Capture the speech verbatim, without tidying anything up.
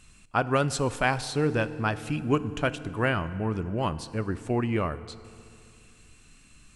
I'd run so fast, sir, that my feet wouldn't touch the ground more than once every forty yards.